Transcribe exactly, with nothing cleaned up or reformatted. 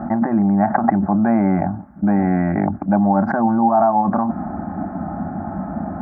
elimina estos tiempos de, de, de moverse de un lugar a otro.